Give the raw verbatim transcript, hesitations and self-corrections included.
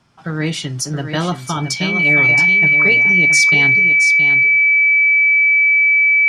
Operations in the Bellefontaine area have greatly expanded.